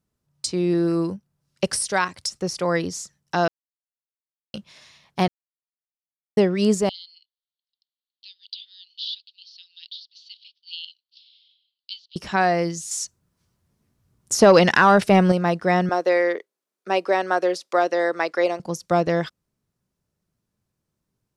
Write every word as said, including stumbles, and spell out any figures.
to extract the stories of me. And the reason the return shook me so much specifically is because, so in our family, my grandmother, my grandmother's brother, my great uncle's brother,